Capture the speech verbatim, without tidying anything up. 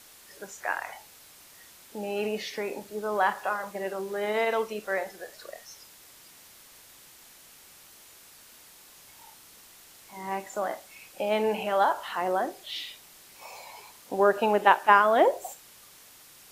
to the sky. Maybe straighten through the left arm, get it a little deeper into this twist. Excellent. Inhale up, high lunge. Working with that balance.